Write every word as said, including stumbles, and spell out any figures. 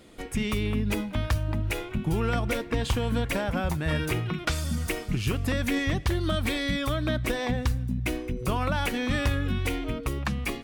Couleur de tes cheveux caramel. Je t'ai vu et tu m'as vu, on était dans la rue.